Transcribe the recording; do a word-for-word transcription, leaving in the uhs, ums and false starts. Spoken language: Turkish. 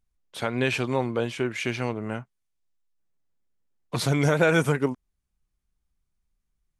Sen ne yaşadın oğlum? Ben hiç öyle bir şey yaşamadım ya. O sen nerelerde takıldın?